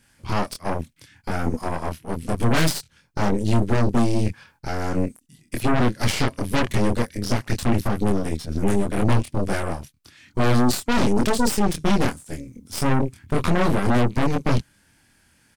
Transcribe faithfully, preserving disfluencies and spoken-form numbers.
part of, um, of, of, of the rest. Um, you will be, um, if you want a shot of vodka, you'll get exactly twenty-five millilitres, and then you'll get a multiple thereof. Whereas in Spain, there doesn't seem to be that thing. So they'll come over and they'll bring a bottle